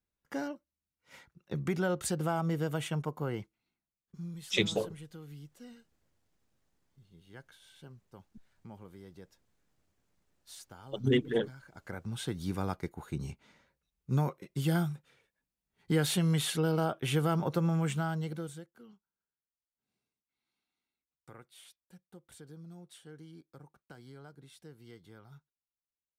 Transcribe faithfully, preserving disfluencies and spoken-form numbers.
Potkal? Bydlel před vámi ve vašem pokoji. Myslím jsem, že to víte. Jak jsem to mohl vědět? Stál v rukách a kradmo se dívala ke kuchyni. No, já... Já si myslela, že vám o tom možná někdo řekl. Proč jste to přede mnou celý rok tajila, když jste věděla,